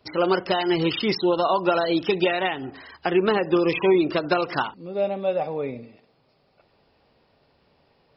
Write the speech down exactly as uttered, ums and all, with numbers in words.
isla markaana heshiis wada ogola ay ka gaaraan arrimaha doorashooyinka dalka mudane madaxweyne